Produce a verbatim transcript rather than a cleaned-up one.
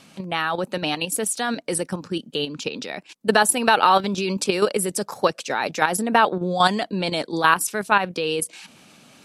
now with the Mani system is a complete game changer. The best thing about Olive and June too is it's a quick dry. Dries in about one minute, lasts for five days.